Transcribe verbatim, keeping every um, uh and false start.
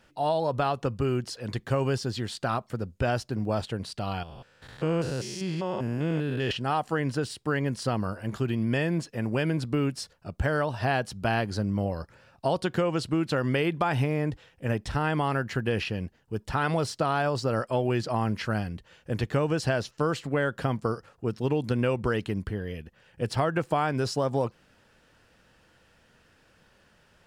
all about the boots, and Tecovas is your stop for the best in Western style. Offerings this spring and summer, including men's and women's boots, apparel, hats, bags, and more. All Tecovas boots are made by hand in a time-honored tradition with timeless styles that are always on trend. And Tecovas has first wear comfort with little to no break-in period. It's hard to find this level of